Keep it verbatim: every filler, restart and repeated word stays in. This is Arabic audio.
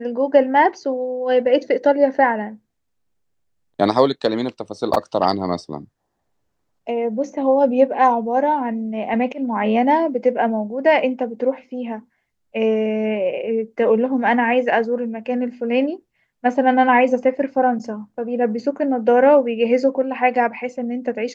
الجوجل مابس وبقيت في ايطاليا فعلا. يعني حاولي تكلميني بتفاصيل اكتر عنها مثلا. آه، بص هو بيبقى عبارة عن أماكن معينة بتبقى موجودة أنت بتروح فيها. آه، تقول لهم أنا عايز أزور المكان الفلاني. مثلا أنا عايزة أسافر فرنسا، فبيلبسوك النضارة وبيجهزوا كل حاجة بحيث إن أنت تعيش